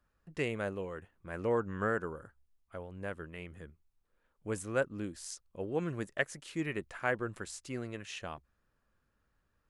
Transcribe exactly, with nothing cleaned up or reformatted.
Good day, my lord, my lord murderer, I will never name him, was let loose. A woman was executed at Tyburn for stealing in a shop.